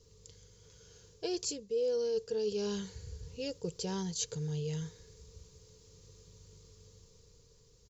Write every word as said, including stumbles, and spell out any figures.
Эти белые края, якутяночка моя.